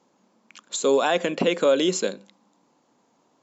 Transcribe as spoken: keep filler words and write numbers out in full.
So I can take a listen.